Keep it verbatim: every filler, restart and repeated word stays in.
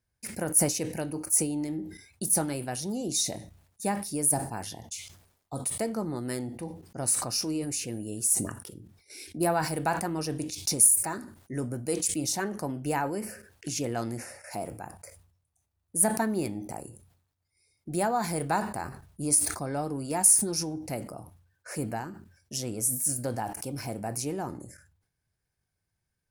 w procesie produkcyjnym i co najważniejsze, jak je zaparzać. Od tego momentu rozkoszuję się jej smakiem. Biała herbata może być czysta lub być mieszanką białych i zielonych herbat. Zapamiętaj, biała herbata jest koloru jasno-żółtego, chyba że jest z dodatkiem herbat zielonych.